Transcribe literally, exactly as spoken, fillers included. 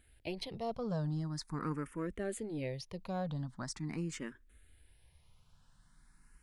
Ancient Babylonia was for over four thousand years the Garden of Western Asia.